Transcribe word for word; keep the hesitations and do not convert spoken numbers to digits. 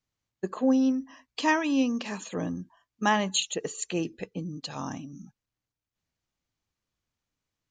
The Queen, carrying Catherine, managed to escape in time.